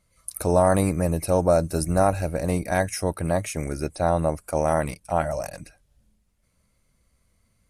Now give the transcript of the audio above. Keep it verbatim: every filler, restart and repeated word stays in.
Killarney, Manitoba does not have any actual connection with the town of Killarney, Ireland.